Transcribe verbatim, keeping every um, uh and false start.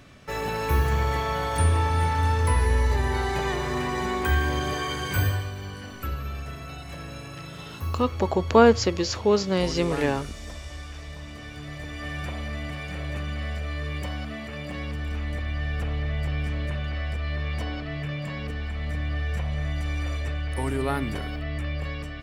Как покупается бесхозная земля? Audiolander.